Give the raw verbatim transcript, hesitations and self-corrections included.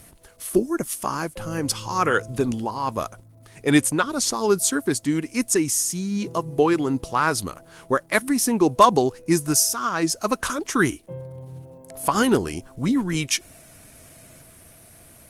four to five times hotter than lava. And it's not a solid surface, dude, it's a sea of boiling plasma, where every single bubble is the size of a country. Finally, we reach